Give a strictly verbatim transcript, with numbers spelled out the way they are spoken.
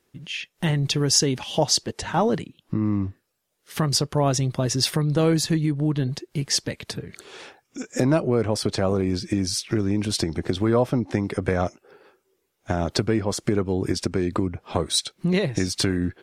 and to receive hospitality mm. from surprising places, from those who you wouldn't expect to. And that word hospitality is, is really interesting because we often think about uh, to be hospitable is to be a good host. Yes. Is to